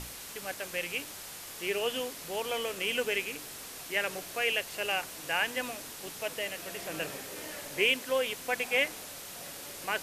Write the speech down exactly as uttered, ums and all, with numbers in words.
మట్టం పెరిగి ఈరోజు బోర్లలో నీళ్లు పెరిగి ఇలా ముప్పై లక్షల ధాన్యము ఉత్పత్తి అయినటువంటి సందర్భం. దీంట్లో ఇప్పటికే